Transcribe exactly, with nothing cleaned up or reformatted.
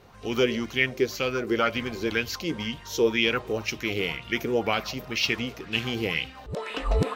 उधर यूक्रेन के सदर व्लादिमीर ज़ेलेंस्की भी सऊदी अरब पहुंच चुके हैं, लेकिन वो बातचीत में शरीक नहीं हैं।